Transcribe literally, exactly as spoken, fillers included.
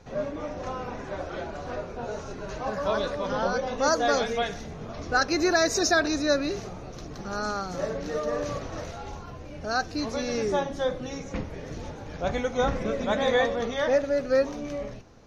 बस बस राखी जी राइट से स्टार्ट कीजिए अभी। हाँ राखी जी, राखी look here, rakhi wait wait wait